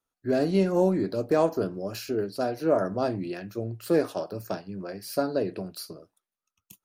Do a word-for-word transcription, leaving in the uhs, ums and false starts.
元音欧语的标准模式在日耳曼语言中最好的反应为三类动词。